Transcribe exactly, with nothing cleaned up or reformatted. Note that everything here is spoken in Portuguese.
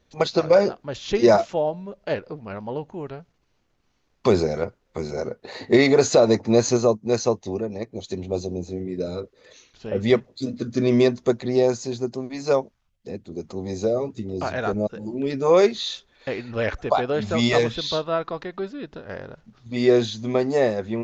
Mas também, Não, mas cheio de yeah, fome, era, era uma loucura. pois era, pois era. E o engraçado é que nessas, al- nessa altura, né, que nós temos mais ou menos a mesma idade, Sim. havia pouco entretenimento para crianças da televisão. É tudo a televisão, tinhas Ah, o era. canal um e dois, No R T P pá, e dois estava sempre a vias, dar qualquer coisita. Era. vias de manhã, havia um